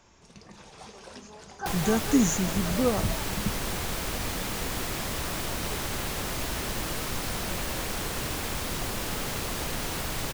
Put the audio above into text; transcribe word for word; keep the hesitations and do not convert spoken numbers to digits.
Да ты заебал!